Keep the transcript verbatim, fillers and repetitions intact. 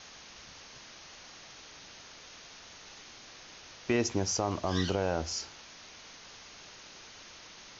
песня сан андреас